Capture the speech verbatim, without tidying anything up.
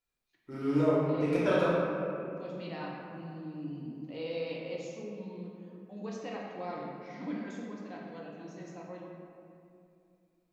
No, ¿de qué trata? Eh, pues mira, mm, eh, es un, un western actual. Bueno, no es un western actual, al final se desarrolla